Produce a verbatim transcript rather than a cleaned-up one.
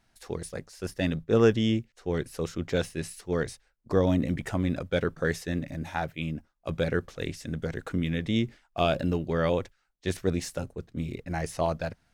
towards like sustainability, towards social justice, towards growing and becoming a better person and having a better place and a better community uh, in the world just really stuck with me. And I saw that